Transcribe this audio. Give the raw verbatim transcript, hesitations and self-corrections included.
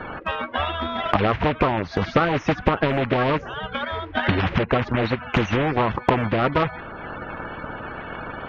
à la fréquence cent six point un mégahertz, la fréquence magique toujours comme d'hab.